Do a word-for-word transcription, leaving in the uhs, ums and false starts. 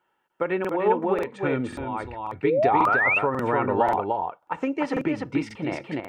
But in a world where terms like big data are thrown around a lot, I think there's a big disconnect